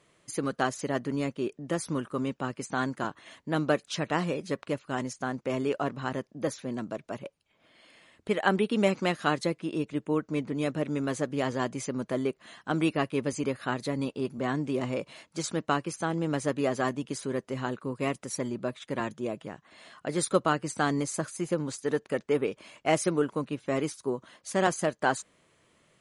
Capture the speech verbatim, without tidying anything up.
से मुतासिरा दुनिया के दस मुल्कों में पाकिस्तान का नंबर छठा है, जबकि अफगानिस्तान पहले और भारत दसवें नंबर पर है। फिर अमरीकी महकमा खारजा की एक रिपोर्ट में दुनिया भर में मजहबी आज़ादी से मुतल्लिक अमरीका के वजीर खारजा ने एक बयान दिया है, जिसमें पाकिस्तान में मजहबी आज़ादी की सूरत हाल को गैर तसल्ली बख्श करार दिया गया और जिसको पाकिस्तान ने सख्ती से मुस्तरद करते हुए ऐसे मुल्कों की फहरिस्त को सरासर तास